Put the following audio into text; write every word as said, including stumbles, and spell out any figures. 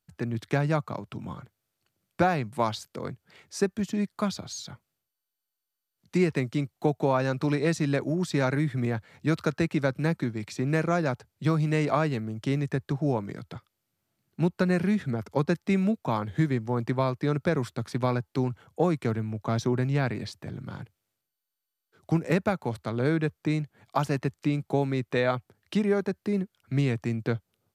nytkään jakautumaan. Päinvastoin, se pysyi kasassa. Tietenkin koko ajan tuli esille uusia ryhmiä, jotka tekivät näkyviksi ne rajat, joihin ei aiemmin kiinnitetty huomiota. Mutta ne ryhmät otettiin mukaan hyvinvointivaltion perustaksi valettuun oikeudenmukaisuuden järjestelmään. Kun epäkohta löydettiin, asetettiin komitea, kirjoitettiin mietintö,